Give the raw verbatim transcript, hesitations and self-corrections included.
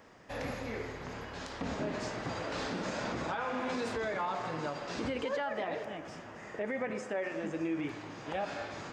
I don't do this very often though. You did a good job there. Thanks. Everybody started as a newbie. Yep.